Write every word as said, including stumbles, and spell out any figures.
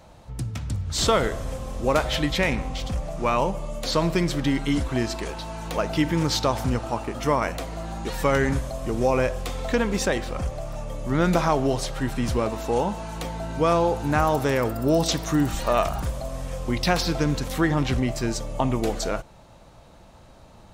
So, what actually changed? Well, some things we do equally as good, like keeping the stuff in your pocket dry. Your phone, your wallet, couldn't be safer. Remember how waterproof these were before? Well, now they are waterproofer. We tested them to three hundred meters underwater